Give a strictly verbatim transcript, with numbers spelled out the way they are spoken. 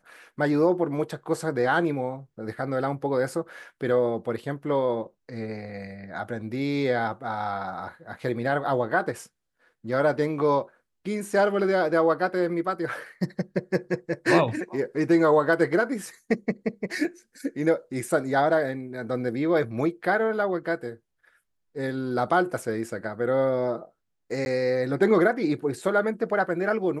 Me ayudó por muchas cosas de ánimo, dejando de lado un poco de eso, pero por ejemplo, eh, aprendí a, a- a germinar aguacates y ahora tengo quince árboles de, de aguacate en mi patio Wow. y, y tengo aguacates gratis. Y, no, y, son- y ahora en donde vivo es muy caro el aguacate. El- la palta se dice acá, pero eh, lo tengo gratis y pues solamente por aprender algo